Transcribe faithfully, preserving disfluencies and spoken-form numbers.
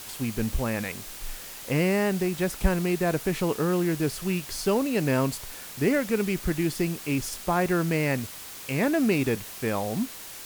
we've been planning. And they just kind of made that official earlier this week. Sony announced they are going to be producing a Spider-Man animated film.